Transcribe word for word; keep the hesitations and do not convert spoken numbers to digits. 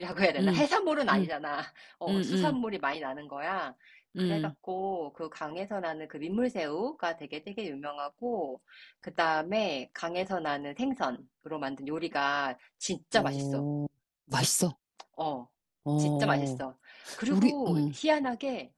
해야 되나? 음, 해산물은 음, 아니잖아. 음, 어, 음, 수산물이 많이 나는 거야. 음, 그래갖고 그 강에서 나는 그 민물새우가 되게 되게 유명하고 그 다음에 강에서 나는 생선으로 만든 요리가 진짜 맛있어. 오, 맛있어. 어, 진짜 어, 맛있어. 우리, 그리고 음, 희한하게